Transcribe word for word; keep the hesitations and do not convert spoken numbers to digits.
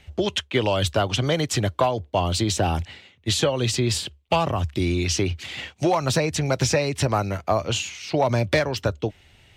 putkiloista ja kun sä menit sinne kauppaan sisään, niin se oli siis paratiisi. Vuonna seitsemänkymmentäseitsemän äh, Suomeen perustettu